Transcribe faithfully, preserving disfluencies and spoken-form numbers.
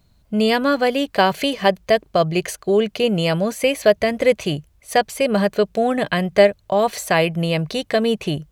नियमावली काफी हद तक पब्लिक स्कूल के नियमों से स्वतंत्र थी, सबसे महत्वपूर्ण अंतर ऑफ साइड नियम की कमी थी।